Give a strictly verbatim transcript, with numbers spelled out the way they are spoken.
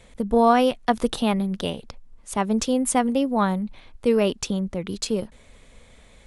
The Boy of the Canongate, seventeen seventy-one through eighteen thirty-two.